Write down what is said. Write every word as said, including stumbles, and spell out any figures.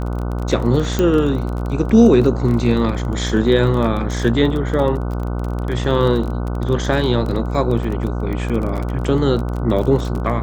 讲的是一个多维的空间啊，什么时间啊，时间就像就像一座山一样，可能跨过去你就回去了，就真的脑洞很大。